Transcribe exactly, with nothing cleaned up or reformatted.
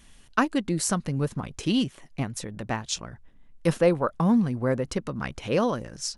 "I could do something with my teeth," answered the bachelor, "if they were only where the tip of my tail is."